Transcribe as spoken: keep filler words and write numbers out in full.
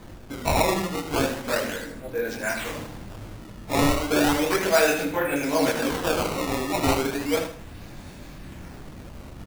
All of them look like brightness. We'll say that's natural. Um, but we'll look at why that's important in a moment. It looks like